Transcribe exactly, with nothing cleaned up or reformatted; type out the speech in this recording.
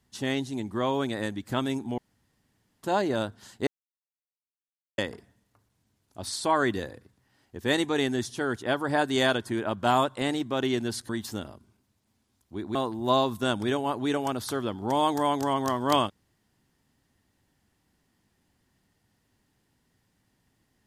changing and growing and becoming more. I tell you, it's a day, a sorry day, if anybody in this church ever had the attitude about anybody in this reach them. We, we don't love them. We don't want. We don't want to serve them. Wrong, wrong, wrong, wrong, wrong.